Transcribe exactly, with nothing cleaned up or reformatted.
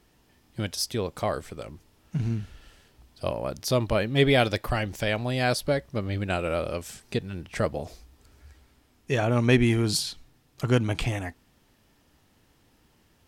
He went to steal a car for them. Mm-hmm. So at some point, maybe out of the crime family aspect, but maybe not out of getting into trouble. Yeah, I don't know. Maybe he was a good mechanic.